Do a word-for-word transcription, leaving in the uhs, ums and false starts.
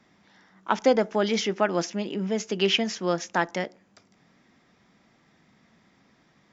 After the police report was made investigations were started